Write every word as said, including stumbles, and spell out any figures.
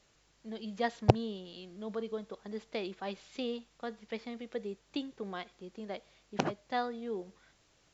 no, it's just me. Nobody going to understand if I say, cause depression people they think too much. They think like if I tell you